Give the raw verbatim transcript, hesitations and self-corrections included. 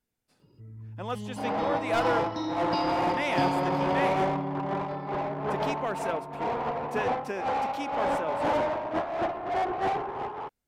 And let's just ignore the other commands that he made to keep ourselves pure, to, to, to keep ourselves pure.